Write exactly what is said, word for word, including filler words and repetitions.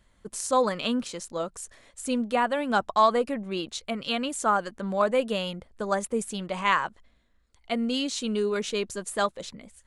with sullen, anxious looks, seemed gathering up all they could reach, and Annie saw that the more they gained, the less they seemed to have. And these she knew were shapes of selfishness.